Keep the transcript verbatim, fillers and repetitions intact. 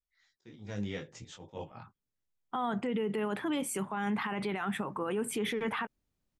这应该你也听说过吧？哦，对对对，我特别喜欢他的这两首歌，尤其是他